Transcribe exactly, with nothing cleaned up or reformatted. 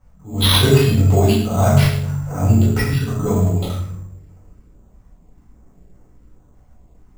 who was taking the voice back and the piece of gold.